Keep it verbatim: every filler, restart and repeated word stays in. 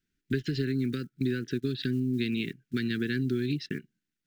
Beste zeregin bat bidaltzeko esan genien, baina beranduegi zen.